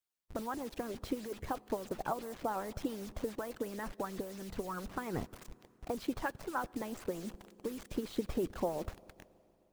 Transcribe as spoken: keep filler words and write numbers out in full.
When one has drunk two good cupfuls of elderflower tea, 'tis likely enough one goes into warm climates. And she tucked him up nicely, lest he should take cold.